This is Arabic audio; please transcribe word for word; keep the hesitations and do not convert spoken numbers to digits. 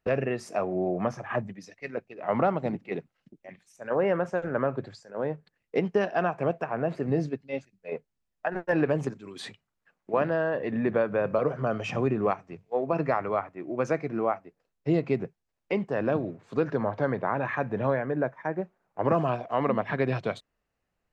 مدرس او مثلا حد بيذاكر لك كده، عمرها ما كانت كده. يعني في الثانويه مثلا، لما انا كنت في الثانويه، انت انا اعتمدت على نفسي بنسبه مية في المية. انا اللي بنزل دروسي، وانا اللي ب- ب- بروح مع مشاويري لوحدي، وبرجع لوحدي، وبذاكر لوحدي. هي كده. انت لو فضلت معتمد على حد ان هو يعمل لك حاجه، عمرها ما عمر ما الحاجه دي هتحصل.